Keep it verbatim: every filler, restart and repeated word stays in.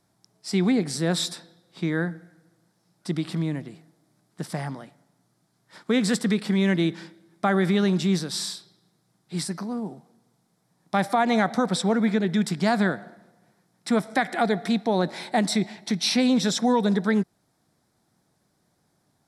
See, we exist here to be community, the family. We exist to be community by revealing Jesus. He's the glue. By finding our purpose, what are we going to do together to affect other people and, and to, to change this world and to bring